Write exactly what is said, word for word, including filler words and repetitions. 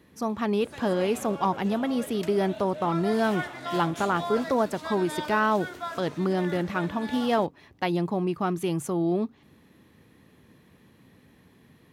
กระทรวงพาณิชย์เผยส่งออกอัญมณีสี่เดือนโตต่อเนื่องหลังตลาดฟื้นตัวจากโควิด สิบเก้า เปิดเมืองเดินทางท่องเที่ยวแต่ยังคงมีความเสี่ยงสูง